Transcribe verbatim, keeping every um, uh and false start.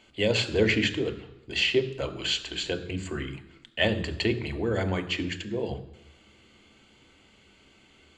Yes, there she stood, the ship that was to set me free, and to take me where I might choose to go.